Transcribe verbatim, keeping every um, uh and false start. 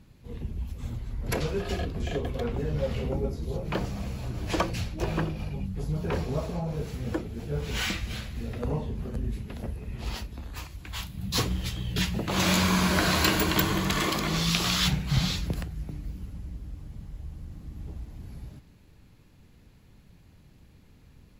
Еще отдельно помогать ситуации. Посмотреть, лапа у нас нет, я давал продлить.